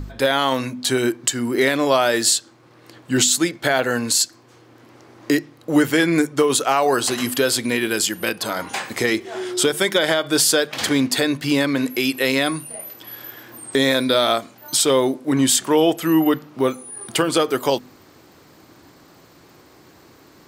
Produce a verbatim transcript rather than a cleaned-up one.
down to, to analyze your sleep patterns it, within those hours that you've designated as your bedtime, okay? So I think I have this set between ten P M and eight A M And uh, so when you scroll through what, what it turns out they're called